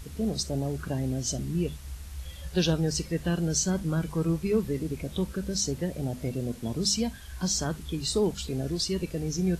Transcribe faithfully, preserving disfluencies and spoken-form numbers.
Едноставна Украина за мир. Државниот секретар на САД Марко Рубио вели дека топката сега е на теренот на Русија, а САД ќе и соопшти на Русија дека нејзиниот